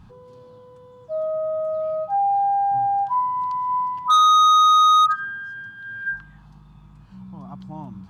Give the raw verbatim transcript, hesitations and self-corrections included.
Well, I plumbed.